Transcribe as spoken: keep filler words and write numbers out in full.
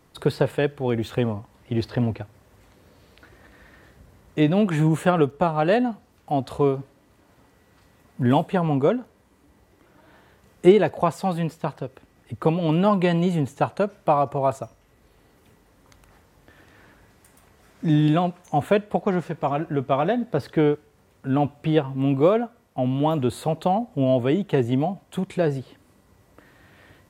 ce que ça fait pour illustrer, illustrer mon cas. Et donc, je vais vous faire le parallèle entre l'Empire mongol et la croissance d'une start-up. Et comment on organise une start-up par rapport à ça. En fait, pourquoi je fais le parallèle? Parce que l'Empire mongol, en moins de cent ans, ont envahi quasiment toute l'Asie.